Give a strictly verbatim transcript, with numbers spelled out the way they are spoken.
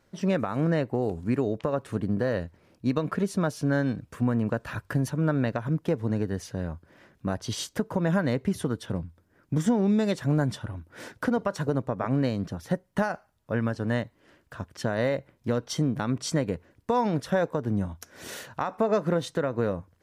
중에 막내고 위로 오빠가 둘인데 이번 크리스마스는 부모님과 다 큰 삼남매가 함께 보내게 됐어요. 마치 시트콤의 한 에피소드처럼, 무슨 운명의 장난처럼 큰오빠 작은오빠 막내인 저 셋 다 얼마 전에 각자의 여친 남친에게 뻥 차였거든요. 아빠가 그러시더라고요.